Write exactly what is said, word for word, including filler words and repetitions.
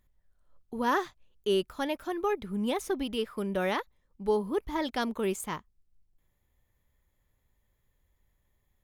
ৱাহ! এইখন এখন বৰ ধুনীয়া ছবি দেই সুন্দৰা! বহুত ভাল কাম কৰিছা।